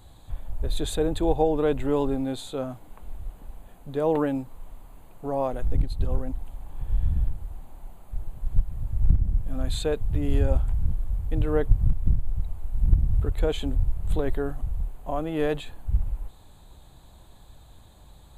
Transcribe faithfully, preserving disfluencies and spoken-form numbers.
It's just set into a hole that I drilled in this uh, Delrin rod. I think it's Delrin. And I set the uh, indirect percussion flaker on the edge.